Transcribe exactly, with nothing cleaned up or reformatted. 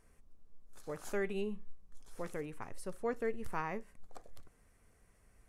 four thirty, four thirty-five. So four thirty-five